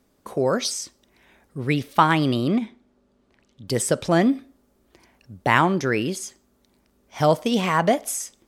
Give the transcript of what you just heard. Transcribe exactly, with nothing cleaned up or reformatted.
course, refining, discipline, boundaries, healthy habits,